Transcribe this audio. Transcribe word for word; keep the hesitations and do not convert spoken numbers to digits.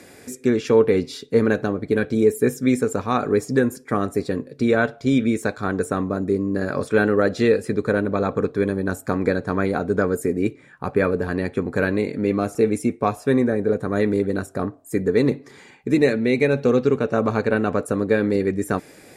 skill shortage එහෙම නැත්නම් අපි කියනවා T S S visa සහ residence transition T R T visa කාණ්ඩ සම්බන්ධයෙන් ඕස්ට්‍රේලියානු රජය සිදු කරන්න බලාපොරොත්තු වෙන වෙනස්කම් ගැන තමයි අද දවසේදී අපි අවධානයක් යොමු කරන්නේ. මේ මාසයේ විසිපහ වෙනිදා ඉඳලා තමයි මේ වෙනස්කම් සිද්ධ වෙන්නේ. ඉතින් මේ ගැන තොරතුරු කතා බහ කරන්න අපත් සමග මේ වෙද්දී